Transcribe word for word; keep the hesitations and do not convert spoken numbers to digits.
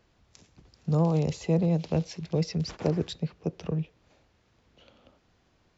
новая серия двадцать восемь сказочный патруль